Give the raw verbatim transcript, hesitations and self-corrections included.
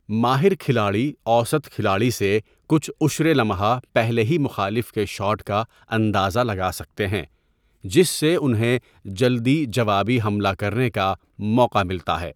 ماہر کھلاڑی اوسط کھلاڑی سے کچھ اُشرے لمحہ پہلے ہی مخالف کے شاٹ کا اندازہ لگا سکتے ہیں، جس سے انہیں جلدی جوابی حملہ کرنے کا موقع ملتا ہے۔